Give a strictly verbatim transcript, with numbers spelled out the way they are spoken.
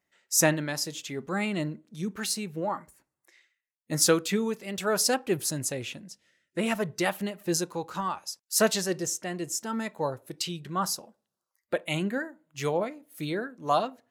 Send a message to your brain and you perceive warmth. And so too with interoceptive sensations. They have a definite physical cause, such as a distended stomach or fatigued muscle. But anger, joy, fear, love,